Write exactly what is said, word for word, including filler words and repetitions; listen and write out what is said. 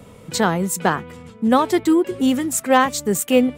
Child's back. Not a tooth even scratched the skin